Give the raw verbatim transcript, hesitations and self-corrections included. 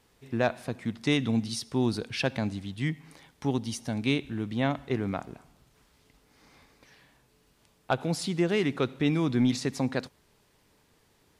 la faculté dont dispose chaque individu pour distinguer le bien et le mal. À considérer les codes pénaux de mille sept cent quatre-vingt